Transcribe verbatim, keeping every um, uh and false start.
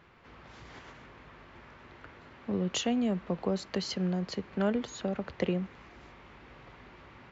улучшение по госту семнадцать ноль сорок три